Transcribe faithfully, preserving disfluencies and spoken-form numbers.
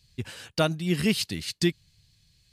Dann die richtig dick